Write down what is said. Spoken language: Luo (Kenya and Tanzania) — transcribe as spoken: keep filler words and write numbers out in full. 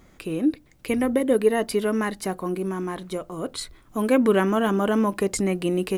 kend, kendo bedo gi ratiro mar chako ngima mar joot. Onge bura moro amora moketnegi nikech